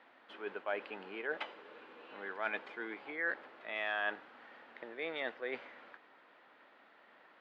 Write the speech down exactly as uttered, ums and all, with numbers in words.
with the Viking heater. And we run it through here, and conveniently